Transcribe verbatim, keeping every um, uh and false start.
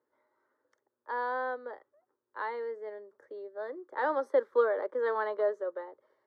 Um, I was in Cleveland. I almost said Florida because I want to go so bad.